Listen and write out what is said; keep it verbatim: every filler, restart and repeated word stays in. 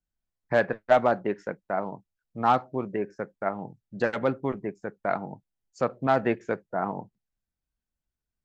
हैदराबाद देख सकता हूँ, नागपुर देख सकता हूँ, जबलपुर देख सकता हूँ, सतना देख सकता हूँ।